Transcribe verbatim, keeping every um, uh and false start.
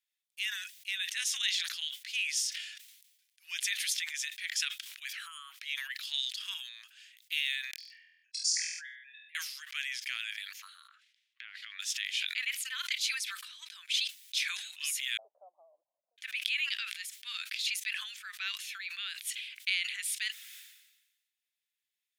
in in A Desolation Called Peace, what's interesting is it picks up with her being recalled home, and everybody's got it in for her back on the station. And it's not that she was recalled home; she chose. Well, yeah. The beginning of this book, she's been home for about three months and has spent